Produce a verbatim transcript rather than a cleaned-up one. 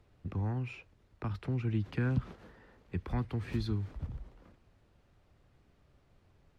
Branche, partons joli cœur, et prends ton fuseau.